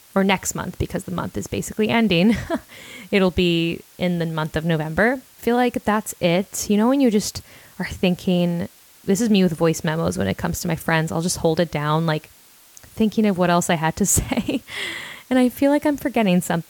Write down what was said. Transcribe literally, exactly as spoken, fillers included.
or next month, because the month is basically ending. It'll be in the month of November. I feel like that's it. You know, when you just are thinking, this is me with voice memos when it comes to my friends, I'll just hold it down, like thinking of what else I had to say. And I feel like I'm forgetting some